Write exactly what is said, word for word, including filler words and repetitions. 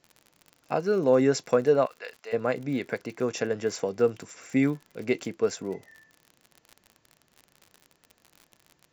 other lawyers pointed out that there might be practical challenges for them to fulfil A gatekeeper's role